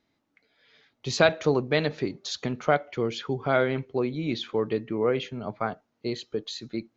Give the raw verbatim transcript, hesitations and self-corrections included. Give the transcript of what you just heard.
This actually benefits contractors who hire employees for the duration of a specific